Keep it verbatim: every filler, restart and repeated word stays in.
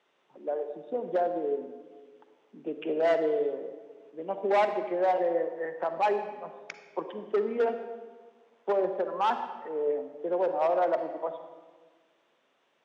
la decisión ya de, de quedar, eh, de no jugar, de quedar eh, en stand-by por quince días, puede ser más, eh, pero bueno, ahora la preocupación